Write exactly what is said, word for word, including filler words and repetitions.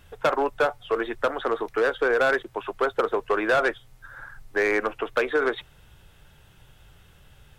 esta ruta solicitamos a las autoridades federales y por supuesto a las autoridades de nuestros países vecinos